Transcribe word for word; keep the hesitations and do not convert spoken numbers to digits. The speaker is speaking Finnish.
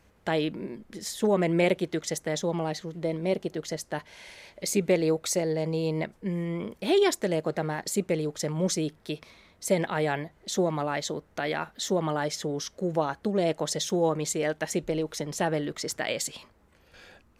tai Suomen merkityksestä ja suomalaisuuden merkityksestä Sibeliukselle, niin mm, heijasteleeko tämä Sibeliuksen musiikki sen ajan suomalaisuutta ja suomalaisuuskuvaa? Tuleeko se Suomi sieltä Sibeliuksen sävellyksistä esiin?